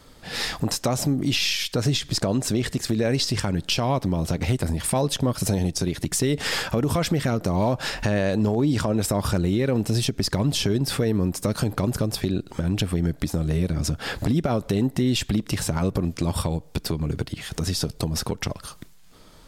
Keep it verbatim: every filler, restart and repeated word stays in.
Und das ist, das ist etwas ganz Wichtiges, weil er ist sich auch nicht schade, mal sagen, hey, das habe ich falsch gemacht, das habe ich nicht so richtig gesehen. Aber du kannst mich auch da äh, neu, ich kann Sachen lernen und das ist etwas ganz Schönes von ihm und da können ganz, ganz viele Menschen von ihm etwas noch lernen. Also bleib authentisch, bleib dich selber und lach ab und zu mal über dich. Das ist so Thomas Gottschalk.